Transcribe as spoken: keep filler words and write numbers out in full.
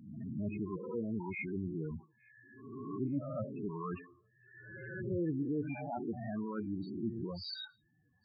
Thank you, Lord. I worship you. Would you touch, Lord? Lord, you have the hand, Lord, you speak to us.